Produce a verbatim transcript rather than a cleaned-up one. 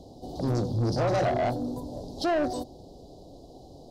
嗯，你猜在哪儿？就是。